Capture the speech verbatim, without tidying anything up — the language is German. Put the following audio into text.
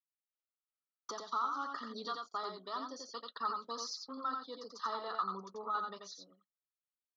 Der Fahrer kann jederzeit während des Wettkampfes unmarkierte Teile am Motorrad wechseln.